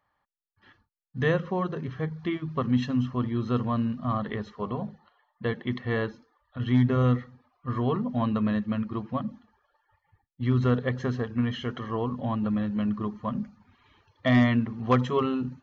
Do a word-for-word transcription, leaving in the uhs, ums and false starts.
Therefore, the effective permissions for user one are as follow: that it has reader role on the management group one, user access administrator role on the management group one, and virtual